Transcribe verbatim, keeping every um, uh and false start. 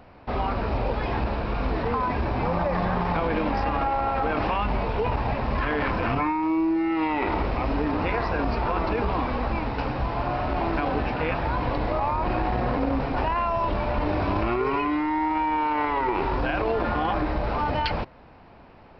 How we doing, son? We having fun? There you go. I'm leaving gas, having some fun too, huh? How old's your cat?